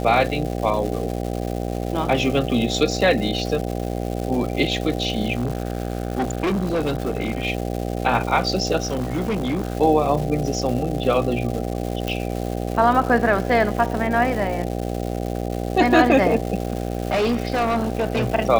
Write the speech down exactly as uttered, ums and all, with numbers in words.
Baden-Powell, a juventude socialista, o escotismo, o Clube dos Aventureiros, a Associação Juvenil ou a Organização Mundial da Juventude? Falar uma coisa pra você, eu não faço a menor ideia. Menor ideia. É isso que eu, que eu tenho pra dizer.